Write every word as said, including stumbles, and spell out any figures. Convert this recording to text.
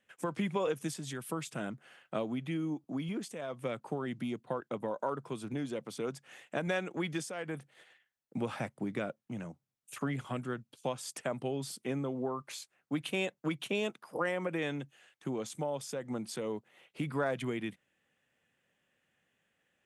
For people, if this is your first time, uh, we do. We used to have uh, Corey be a part of our Articles of News episodes, and then we decided, well, heck, we got you know three hundred plus temples in the works. We can't we can't cram it in to a small segment, so he graduated.